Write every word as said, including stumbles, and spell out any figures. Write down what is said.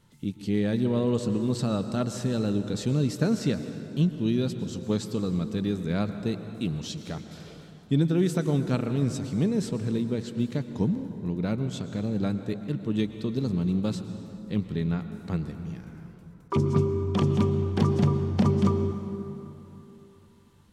y que ha llevado a los alumnos a adaptarse a la educación a distancia, incluidas, por supuesto, las materias de arte y música. Y en entrevista con Carmenza Jiménez, Jorge Leiva explica cómo lograron sacar adelante el proyecto de las marimbas en plena pandemia.